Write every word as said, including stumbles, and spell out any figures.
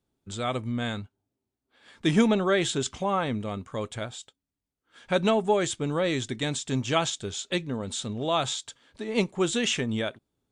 out of men. The human race has climbed on protest. Had no voice been raised against injustice, ignorance, and lust, the Inquisition yet